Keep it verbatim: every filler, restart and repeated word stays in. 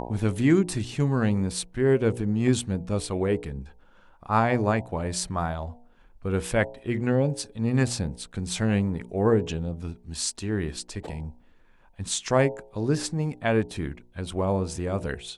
With a view to humoring the spirit of amusement thus awakened, I likewise smile, but affect ignorance and innocence concerning the origin of the mysterious ticking, and strike a listening attitude as well as the others.